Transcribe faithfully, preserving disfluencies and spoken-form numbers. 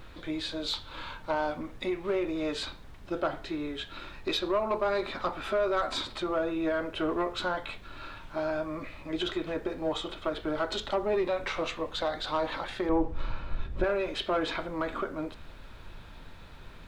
pieces. Um, it really is the bag to use. It's a roller bag. I prefer that to a um, to a rucksack. Um, it just gives me a bit more sort of flexibility. I just I really don't trust rucksacks. I, I feel very exposed having my equipment